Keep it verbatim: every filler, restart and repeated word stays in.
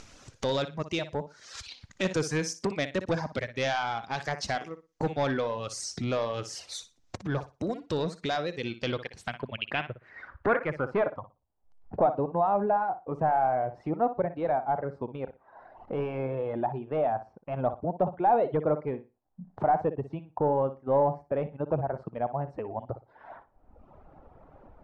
todo al mismo tiempo. Entonces tu mente pues aprende a, a cachar como los, los, los puntos clave de, de lo que te están comunicando. Porque eso es cierto. Cuando uno habla, o sea, si uno aprendiera a resumir eh, las ideas en los puntos clave, yo creo que frases de cinco, dos, tres minutos las resumiramos en segundos.